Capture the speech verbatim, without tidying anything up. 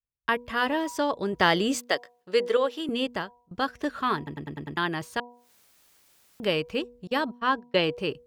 अठारह सौ उनतालीस तक विद्रोही नेता बख्त ख़ान नाना साहिब गए थे या भाग गए थे।